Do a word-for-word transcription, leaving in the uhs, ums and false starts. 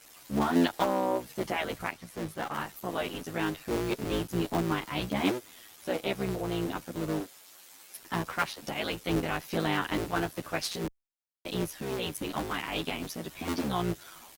One of the daily practices that I follow is around who needs me on my A game. So every morning I've got a little uh, Crush It Daily thing that I fill out, and one of the questions is who needs me on my A game. So depending on